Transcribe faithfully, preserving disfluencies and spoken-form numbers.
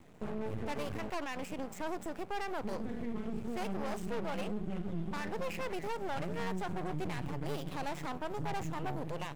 তবে এখানকার মানুষের উৎসাহ চোখে পড়ার মতো। ফেক ওয়াস্ট্রি বলেন, বাংলাদেশের বিধায়ক নরেন্দ্রনাথ চক্রবর্তী না থাকলে এই খেলা সম্পন্ন করা সম্ভব হতো না।